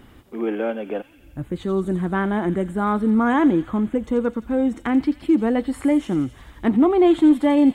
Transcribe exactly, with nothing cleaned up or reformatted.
We will learn again. Officials in Havana and exiles in Miami conflict over proposed anti-Cuba legislation, and Nominations Day in